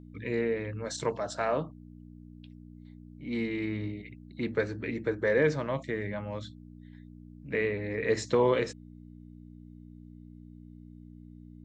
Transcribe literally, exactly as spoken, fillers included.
eh, nuestro pasado y, y, pues, y pues ver eso, ¿no? Que digamos, de esto es